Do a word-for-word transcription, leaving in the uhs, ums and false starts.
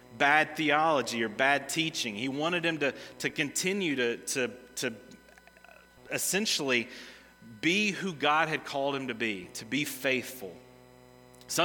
bad theology or bad teaching. He wanted him to, to continue to, to, to essentially be who God had called him to be, to be faithful.